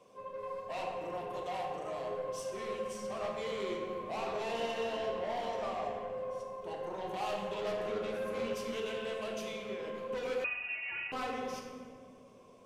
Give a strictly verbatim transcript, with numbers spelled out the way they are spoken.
Abracadabra, senza allora, sto provando la più difficile delle magie, dove mai